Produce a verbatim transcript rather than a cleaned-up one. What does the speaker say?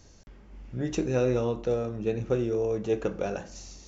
Richard Eric Holttum Jennifer Yeo Jacob Ballas